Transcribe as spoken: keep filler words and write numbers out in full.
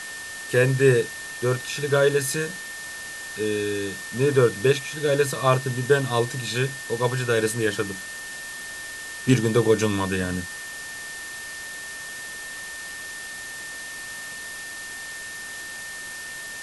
kendi dört kişilik ailesi, e, ne dört beş kişilik ailesi artı bir ben altı kişi o kapıcı dairesinde yaşadık. Bir günde gocunmadı yani.